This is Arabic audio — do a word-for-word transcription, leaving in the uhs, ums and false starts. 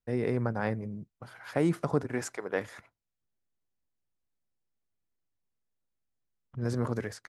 هي ايه منعاني، خايف اخد الريسك من الاخر. لازم اخد الريسك.